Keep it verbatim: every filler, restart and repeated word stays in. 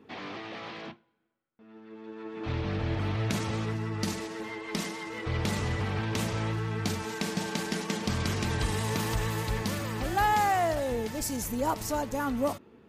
Hello, this is the Upside Down Rock